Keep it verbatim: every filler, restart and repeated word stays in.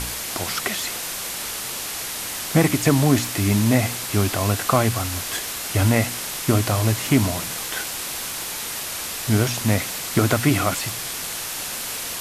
poskesi. Merkitse muistiin ne, joita olet kaivannut, ja ne, joita olet himoinut. Myös ne, joita vihasit.